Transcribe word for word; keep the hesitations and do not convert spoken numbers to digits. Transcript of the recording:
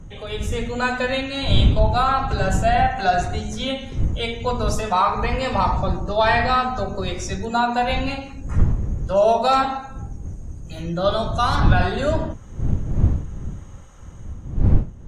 को एक से गुना करेंगे, एक होगा प्लस है प्लस दीजिए, एक को दो से भाग देंगे, भागफल दो आएगा, दो को एक से गुना करेंगे, दो होगा, इन दोनों का वैल्यू